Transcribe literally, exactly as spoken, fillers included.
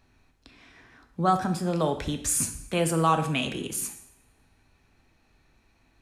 Welcome to the law, peeps. There's a lot of maybes.